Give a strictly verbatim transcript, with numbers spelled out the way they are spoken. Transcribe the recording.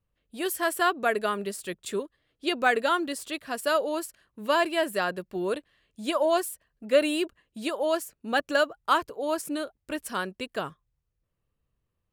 یُس ہسا بڈگام ڈسٹرک چھُ یہِ بڈگام ڈسٹرک ہسا اوس واریاہ زیادٕ پور یہِ اوس غریٖب یہِ اوس مطلب اتھ اوس نہٕ پرژھان تہِ کانٛہہ۔